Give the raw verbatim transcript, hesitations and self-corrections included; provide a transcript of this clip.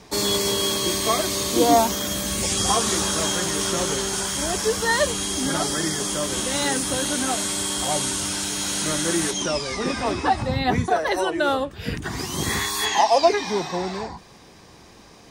These cars? Yeah. Obviously, not ready to sell it. What you said? You're not ready to sell it. Damn, so it's a no. Um, you're not ready to sell it. What do you call it? Damn, it's a no. I'll let you do a pony.